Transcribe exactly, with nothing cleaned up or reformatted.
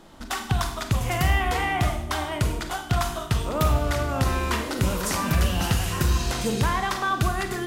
You light up my world.